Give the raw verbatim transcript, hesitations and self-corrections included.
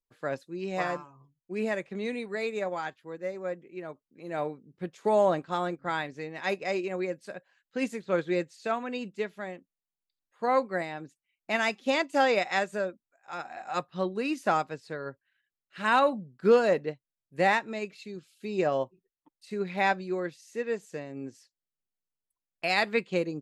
for us. We had wow. we had a community radio watch where they would, you know, you know, patrol and calling crimes. And I, I you know, we had so, police explorers. We had so many different programs. And I can't tell you, as a, a a police officer, how good that makes you feel to have your citizens advocating